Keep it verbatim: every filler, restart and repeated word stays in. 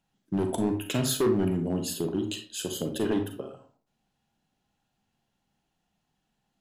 ne compte qu'un seul monument historique sur son territoire.